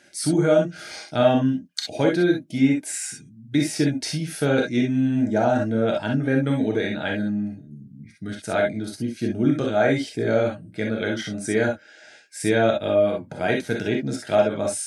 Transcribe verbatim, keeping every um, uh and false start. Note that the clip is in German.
Zuhören. Ähm, heute geht's ein bisschen tiefer in ja eine Anwendung oder in einen, ich möchte sagen, Industrie vier Punkt null Bereich, der generell schon sehr, sehr äh, breit vertreten ist, gerade was